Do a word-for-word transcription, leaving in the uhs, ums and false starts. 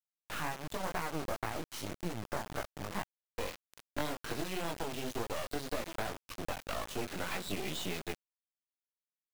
谈中国大陆的白纸运动的，你们看。对，那可是就像凤馨说的，这是在礼拜五出版的，所以可能还是有一些